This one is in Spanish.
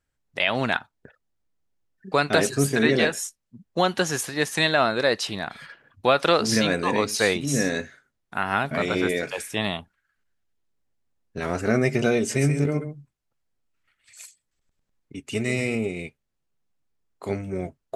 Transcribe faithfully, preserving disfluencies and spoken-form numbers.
De una. A ver, ¿Cuántas solucionímela. estrellas, cuántas estrellas tiene la bandera de China? ¿Cuatro, Uy, la cinco bandera o de seis? China. Ajá, A ¿cuántas ver, estrellas tiene? la más grande que es la del centro y tiene como